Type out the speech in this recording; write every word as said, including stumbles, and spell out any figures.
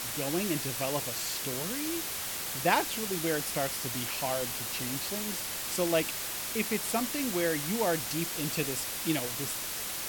going and develop a story, that's really where it starts to be hard to change things. So like, if it's something where you are deep into this, you know, this